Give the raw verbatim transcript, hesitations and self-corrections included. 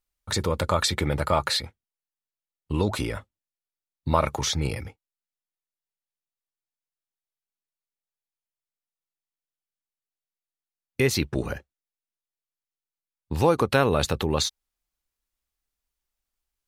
kaksituhattakaksikymmentäkaksi. Lukija Markus Niemi. Esipuhe. Voiko tällaista tulla?